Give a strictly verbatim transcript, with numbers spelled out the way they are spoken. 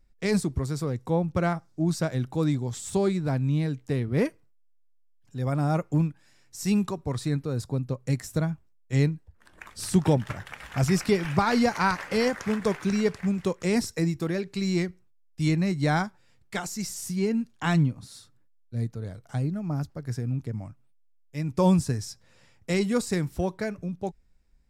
en su proceso de compra usa el código SoyDanielTV, le van a dar un cinco por ciento de descuento extra en su compra. Así es que vaya a e punto clie punto es. Editorial Clie tiene ya casi cien años, la editorial. Ahí nomás para que se den un quemón. Entonces, ellos se enfocan un poco